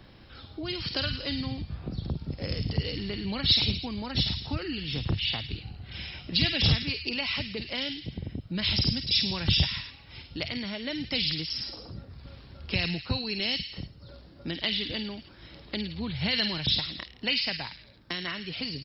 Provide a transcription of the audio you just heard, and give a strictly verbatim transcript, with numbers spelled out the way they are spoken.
ويفترض أنه المرشح يكون مرشح كل الجبهة الشعبية. الجبهة الشعبية إلى حد الآن ما حسمتش مرشح، لأنها لم تجلس كمكونات من أجل أنه أن تقول هذا مرشحنا. ليس بعد. أنا عندي حزب